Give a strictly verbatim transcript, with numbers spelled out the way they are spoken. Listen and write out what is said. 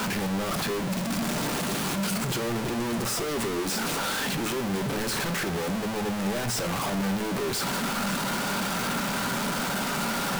and not to join in any of the flavors usually made by his countrymen when living in Lhasa on their neighbors.